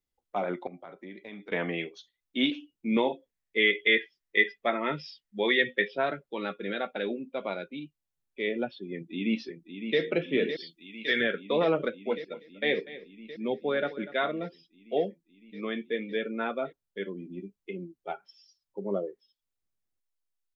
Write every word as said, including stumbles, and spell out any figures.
para el compartir entre amigos. Y no eh, es, es para más. Voy a empezar con la primera pregunta para ti, que es la siguiente. Y dice, y dice ¿qué prefieres? Y dice, ¿tener y dice, todas las respuestas, pero no poder aplicarlas, o no entender nada, pero vivir en paz? ¿Cómo la ves?